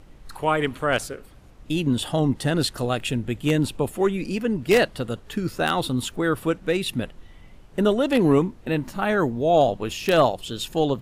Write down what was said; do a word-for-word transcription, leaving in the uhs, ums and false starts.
It's quite impressive. Eden's home tennis collection begins before you even get to the two thousand square foot basement. In the living room, an entire wall with shelves is full of